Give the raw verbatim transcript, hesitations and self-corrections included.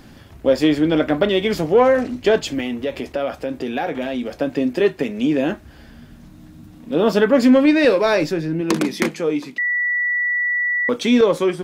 Voy a seguir subiendo la campaña de Gears of War Judgment, ya que está bastante larga y bastante entretenida. Nos vemos en el próximo video. Bye, soy seis mil dieciocho y si chido, soy su...